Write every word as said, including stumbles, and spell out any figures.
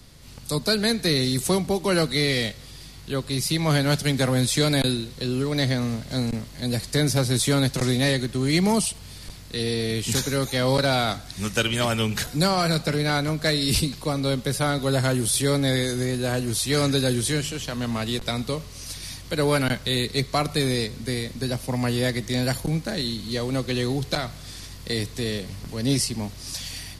Totalmente, y fue un poco lo que lo que hicimos en nuestra intervención el, el lunes en, en, en la extensa sesión extraordinaria que tuvimos. Eh, yo creo que ahora... No terminaba nunca. No, no terminaba nunca, y cuando empezaban con las alusiones, de, de la alusión, de la alusión, yo ya me mareé tanto. Pero bueno, eh, es parte de, de, de la formalidad que tiene la Junta, y, y a uno que le gusta, este, buenísimo.